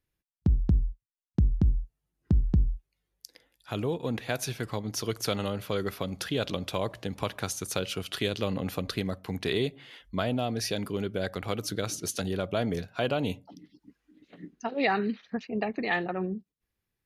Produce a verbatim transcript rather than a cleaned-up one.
Hallo und herzlich willkommen zurück zu einer neuen Folge von Triathlon Talk, dem Podcast der Zeitschrift Triathlon und von trimark punkt de. Mein Name ist Jan Gröneberg und heute zu Gast ist Daniela Bleimehl. Hi Dani. Hallo Jan, vielen Dank für die Einladung.